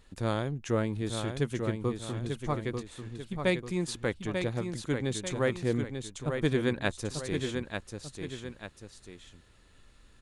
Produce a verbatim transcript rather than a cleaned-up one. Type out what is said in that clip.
time, drawing his time, certificate drawing books from his pocket, he begged the inspector to have the goodness to write him a bit of an attestation.